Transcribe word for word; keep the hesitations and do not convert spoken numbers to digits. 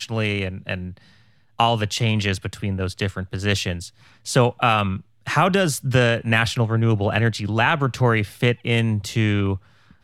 and and all the changes between those different positions. So um, how does the National Renewable Energy Laboratory fit into